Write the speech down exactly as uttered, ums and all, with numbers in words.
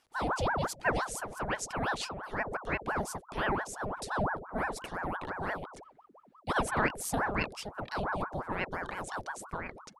continuous progress of the restoration around the populace of Paris until rose-colored riot. It is not so rich and amiable rebel as it is thought.